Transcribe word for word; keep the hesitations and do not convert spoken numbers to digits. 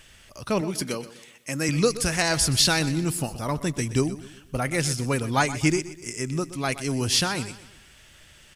a couple of weeks ago, and they look to have some shiny uniforms. I don't think they do, but I guess it's the way the light hit it. It looked like it was shiny.